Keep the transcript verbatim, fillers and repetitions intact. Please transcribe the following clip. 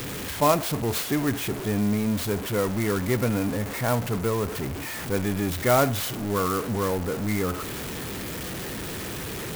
responsible stewardship then means that uh, we are given an accountability, that it is God's wor- world that we are